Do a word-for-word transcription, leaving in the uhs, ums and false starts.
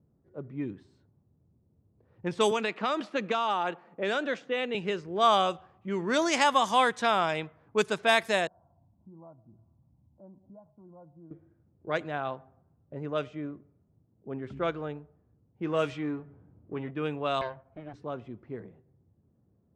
abuse. And so when it comes to God and understanding His love, you really have a hard time with the fact that He loves you. And He actually loves you right now, and He loves you when you're struggling. He loves you when you're doing well. He just loves you, period.